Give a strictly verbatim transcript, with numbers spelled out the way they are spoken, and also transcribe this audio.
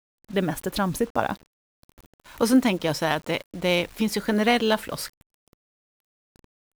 det mest är tramsigt bara. Och sen tänker jag så här att det, det finns ju generella floskler